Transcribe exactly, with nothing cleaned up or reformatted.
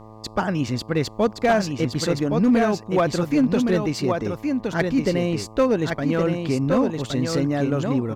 Spanish Express Podcast, Spanish episodio Podcast, número cuatrocientos treinta y siete. cuatrocientos treinta y siete. Aquí tenéis todo el español que no os enseñan los libros.